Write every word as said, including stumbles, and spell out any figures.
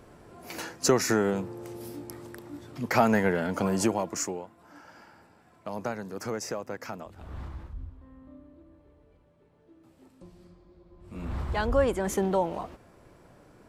就是看那个人，可能一句话不说，然后但是你就特别期待再看到他。嗯，杨哥已经心动了。